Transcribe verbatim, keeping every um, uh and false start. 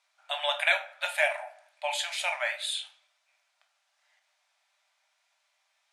amb la Creu de Ferro pels seus serveis.